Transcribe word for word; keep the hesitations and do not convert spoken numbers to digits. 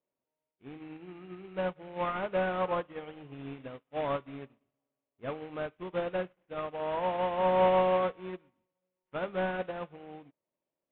إنه على رجعه لقادر يوم تبلى السرائر فما له